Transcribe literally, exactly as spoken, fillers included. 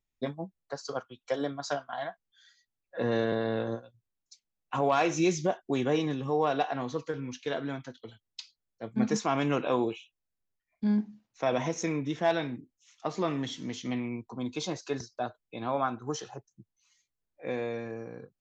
بيكلمهم كاستمر بيتكلم مثلا معانا، آه هو عايز يسبق ويبين اللي هو لا انا وصلت للمشكله قبل ما انت تقولها، طب ما مم. تسمع منه الاول. مم. فبحس ان دي فعلا اصلا مش مش من كوميونيكيشن سكيلز بتاعته، يعني هو ما عندهوش الحته دي. آه